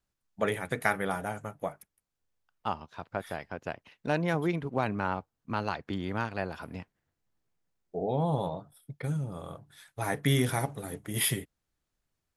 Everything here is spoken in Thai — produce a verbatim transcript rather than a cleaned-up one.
บริหารจัดการเวลาได้มากกว่าอ๋อครับเข้าใจเข้าใจแล้วเนี่ยวิ่งทุกวันมามาหลายปีมากเลยเหรอครับเนี่ยโอ้ก็หลายปีครับหลายปี